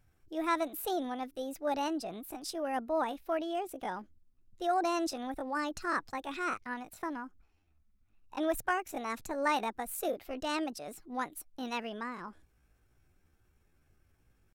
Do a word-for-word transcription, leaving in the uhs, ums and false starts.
You haven't seen one of these wood engines since you were a boy forty years ago. The old engine with a Y top like a hat on its funnel, and with sparks enough to light up a suit for damages once in every mile.